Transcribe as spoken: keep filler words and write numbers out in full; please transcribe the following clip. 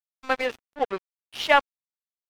uma mesa pública, chama